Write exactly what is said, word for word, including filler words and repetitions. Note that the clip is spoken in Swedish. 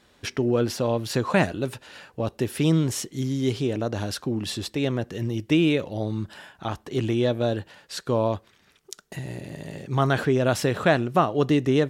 förståelse av sig själv, och att det finns i hela det här skolsystemet en idé om att elever ska eh, managera sig själva, och det är det